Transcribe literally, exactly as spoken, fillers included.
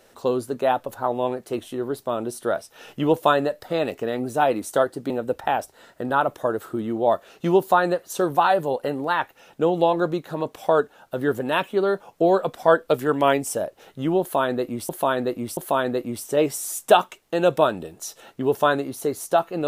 close the gap of how long it takes you to respond to stress. You will find that panic and anxiety start to be of the past and not a part of who you are. You will find that survival and lack no longer become a part of your vernacular or a part of your mindset. You will find that you find that you find that you stay stuck in abundance. You will find that you stay stuck in the